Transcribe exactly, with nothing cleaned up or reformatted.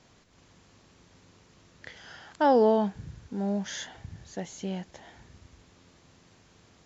алло муж сосед